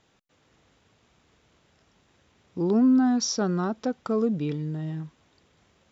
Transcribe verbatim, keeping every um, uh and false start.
лунная соната колыбельная